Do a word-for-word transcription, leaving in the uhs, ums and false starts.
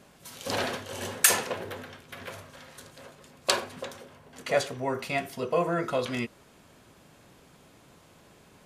The caster board can't flip over and cause me